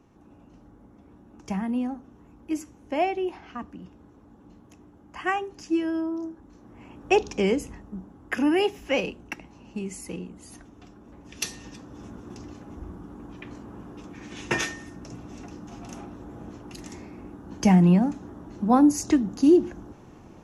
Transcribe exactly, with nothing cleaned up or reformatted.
Daniel is very happy. Thank you. It is graphic, he says. Daniel wants to give